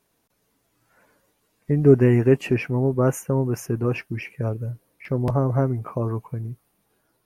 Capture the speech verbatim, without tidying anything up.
این دو دقیقه چشمامو بستم و به صداش گوش کردم. شما هم همین کار رو کنید.